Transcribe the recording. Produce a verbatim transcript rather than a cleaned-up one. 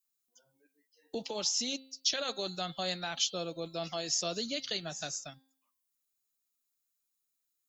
او پرسید چرا گلدانهای نقشدار و گلدانهای ساده یک قیمت هستند؟